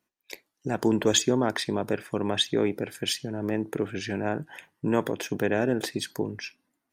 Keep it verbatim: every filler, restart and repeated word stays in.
La puntuació màxima per formació i perfeccionament professional no pot superar els sis punts.